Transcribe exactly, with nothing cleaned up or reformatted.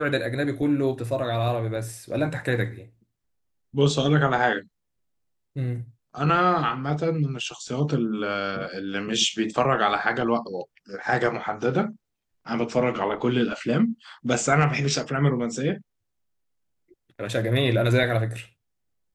بتقعد الاجنبي كله وبتتفرج على العربي بس، ولا انت حكايتك ايه؟ بص اقول لك على حاجه. امم. انا عامه من الشخصيات ال- اللي مش بيتفرج على حاجه الوقت حاجه محدده. انا بتفرج على كل الافلام، بس انا ما بحبش الافلام الرومانسيه. يا باشا جميل، انا زيك على فكره.